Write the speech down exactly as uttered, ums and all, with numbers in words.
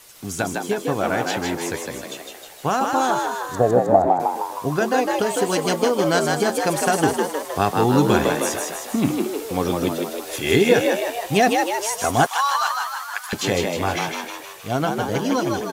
В замке поворачивается ключ. «Папа!» — зовет мама. «Угадай, кто сегодня был у нас в детском саду?» Папа улыбается. «Хм, может быть, фея?» «Нет, стоматолог!» — отвечает Маша. «И она подарила мне